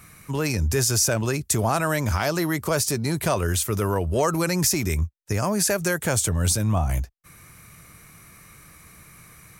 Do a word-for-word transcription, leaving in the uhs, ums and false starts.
Assembly and disassembly to honoring highly requested new colors for their award-winning seating, they always have their customers in mind.